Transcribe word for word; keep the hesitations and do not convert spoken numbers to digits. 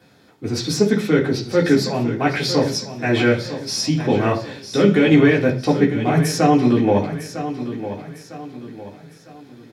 with a specific focus, focus on Microsoft Azure S Q L. Now, don't go anywhere. That topic might sound a little odd.